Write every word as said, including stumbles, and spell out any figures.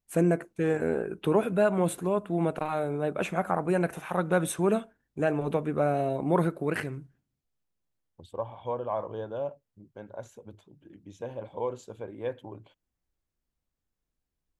فانك ت- تروح بقى مواصلات وما تع... ما يبقاش معاك عربيه انك تتحرك بقى بسهوله. لا، الموضوع بيبقى مرهق ورخم. بصراحة حوار العربية ده من أس... بت... بيسهل حوار السفريات